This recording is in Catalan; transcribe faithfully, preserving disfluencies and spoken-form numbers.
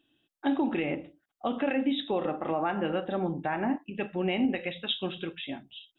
En concret, el carrer discorre per la banda de tramuntana i de ponent d'aquestes construccions.